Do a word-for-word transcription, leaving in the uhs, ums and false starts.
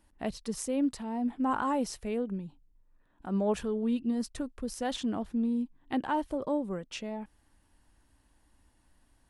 At the same time my eyes failed me. A mortal weakness took possession of me, and I fell over a chair.